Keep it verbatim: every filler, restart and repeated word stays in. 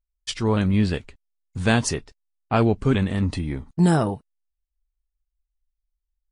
Destroy music. That's it. I will put an end to you. No.